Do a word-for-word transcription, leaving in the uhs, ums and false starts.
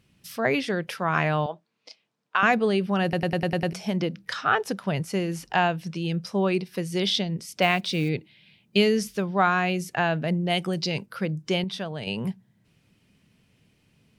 Fraser trial, I believe one of the, the, the intended consequences of the employed physician statute is the rise of a negligent credentialing